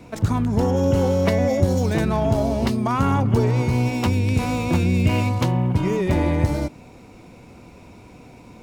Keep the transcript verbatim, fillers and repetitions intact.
I'd come rolling on my way.